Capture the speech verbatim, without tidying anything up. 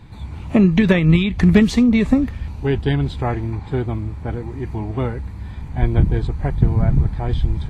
And do they need convincing, do you think? We're demonstrating to them that it, it will work and that there's a practical application